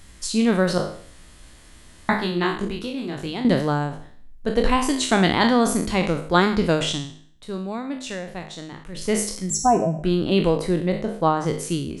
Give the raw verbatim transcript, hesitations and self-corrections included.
It's universal, marking not the beginning of the end of love, but the passage from an adolescent type of blind devotion to a more mature affection that persists in spite of being able to admit the flaws it sees.